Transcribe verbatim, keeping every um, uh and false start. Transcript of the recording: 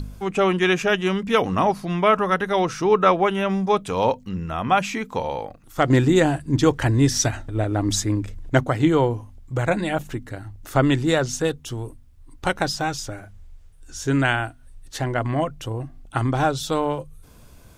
cha uinjilishaji mpya unaofumbatwa katika ushuhuda wenye mvuto na mashiko. Familia ndio kanisa la, la msingi. Na kwa hiyo barani Afrika, familia zetu mpaka sasa zina changamoto ambazo